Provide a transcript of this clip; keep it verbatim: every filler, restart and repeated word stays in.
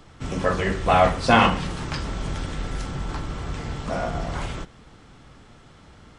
incredibly loud sound. Uh,